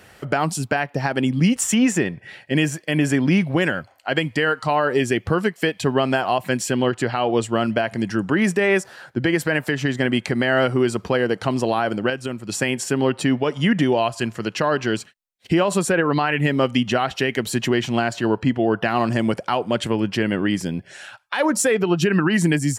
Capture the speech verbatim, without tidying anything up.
bounces back to have an elite season and is and is a league winner. I think Derek Carr is a perfect fit to run that offense similar to how it was run back in the Drew Brees days. The biggest beneficiary is going to be Kamara, who is a player that comes alive in the red zone for the Saints, similar to what you do, Austin, for the Chargers. He also said it reminded him of the Josh Jacobs situation last year where people were down on him without much of a legitimate reason. I would say the legitimate reason is he's